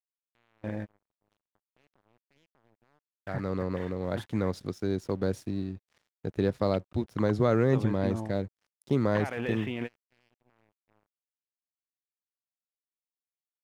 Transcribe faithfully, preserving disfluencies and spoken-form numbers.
É. Ah, não, não, não, não. Acho que não. Se você soubesse, já teria falado. Putz, mas o Aran é Talvez demais, não. cara. Quem mais Cara, que ele tem. assim, ele